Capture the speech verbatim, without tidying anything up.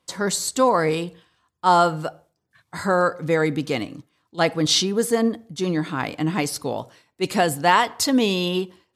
her story of her very beginning, like when she was in junior high and high school, because that to me,